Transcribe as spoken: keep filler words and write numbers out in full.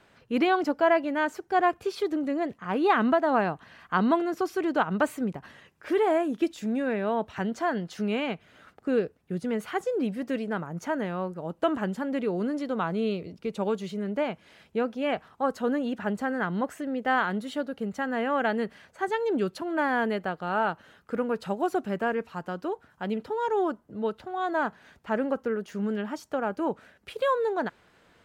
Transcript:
일회용 젓가락이나 숟가락, 티슈 등등은 아예 안 받아와요. 안 먹는 소스류도 안 받습니다. 그래, 이게 중요해요. 반찬 중에 그 요즘엔 사진 리뷰들이나 많잖아요. 어떤 반찬들이 오는지도 많이 이렇게 적어주시는데 여기에 어 저는 이 반찬은 안 먹습니다. 안 주셔도 괜찮아요. 라는 사장님 요청란에다가 그런 걸 적어서 배달을 받아도 아니면 통화로 뭐 통화나 다른 것들로 주문을 하시더라도 필요 없는 건